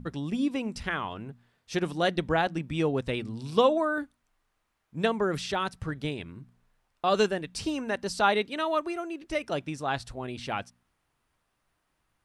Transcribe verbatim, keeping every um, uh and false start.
leaving town should have led to Bradley Beal with a lower number of shots per game, other than a team that decided, you know what, we don't need to take like these last twenty shots.